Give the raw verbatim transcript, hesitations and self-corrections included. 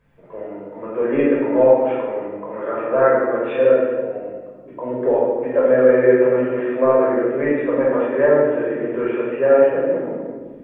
com, com uma toalhita, com óculos, com, com uma garrafa de água, com uma t-shirt e com um pó. E também vai haver também esse lado gratuito também para as crianças e pintores faciais.